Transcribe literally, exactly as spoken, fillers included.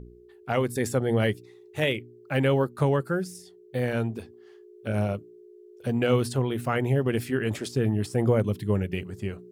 I would say something like, hey, I know we're coworkers and uh, a no is totally fine here, but if you're interested and you're single, I'd love to go on a date with you.